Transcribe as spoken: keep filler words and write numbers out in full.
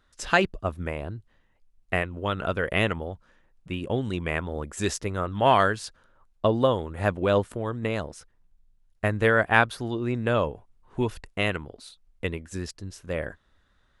type of man and one other animal, the only mammal existing on Mars, alone have well-formed nails, and there are absolutely no hoofed animals in existence there.